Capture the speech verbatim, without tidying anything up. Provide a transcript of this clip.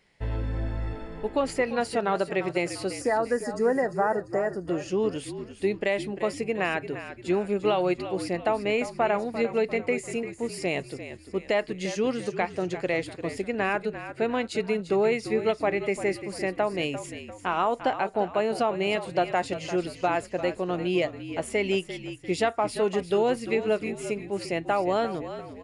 O Conselho Nacional da Previdência Social decidiu elevar o teto dos juros do empréstimo consignado de um vírgula oito por cento ao mês para um vírgula oitenta e cinco por cento. O teto de juros do cartão de crédito consignado foi mantido em dois vírgula quarenta e seis por cento ao mês. A alta acompanha os aumentos da taxa de juros básica da economia, a Selic, que já passou de doze vírgula vinte e cinco por cento ao ano